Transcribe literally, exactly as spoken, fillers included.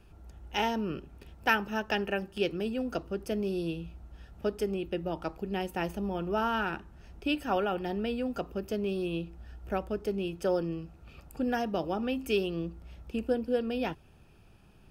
แอมต่างพากันรังเกียจไม่ยุ่งกับพจนีพจนีไปบอกกับคุณนายสายสมรว่าที่เขาเหล่านั้นไม่ยุ่งกับพจนีเพราะพจนีจนคุณนายบอกว่าไม่จริงที่เพื่อนๆไม่อยาก